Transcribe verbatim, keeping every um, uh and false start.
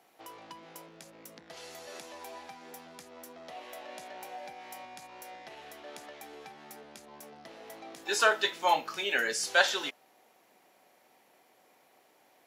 This Arctic Foam cleaner is specially